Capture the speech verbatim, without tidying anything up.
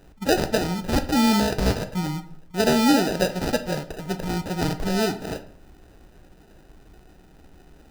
Just then, Captain Nemo looked at me, but I knew that the footlights of the tank had been closed.